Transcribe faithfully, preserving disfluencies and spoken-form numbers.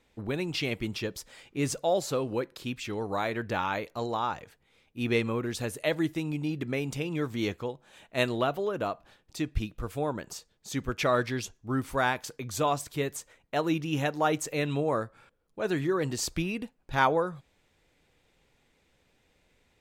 Winning championships is also what keeps your ride or die alive. eBay Motors has everything you need to maintain your vehicle and level it up to peak performance. Superchargers, roof racks, exhaust kits, L E D headlights, and more. Whether you're into speed, power,